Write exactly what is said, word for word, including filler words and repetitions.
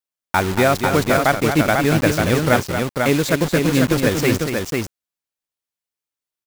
Alude a la supuesta participación del señor Trump en los acontecimientos del seis.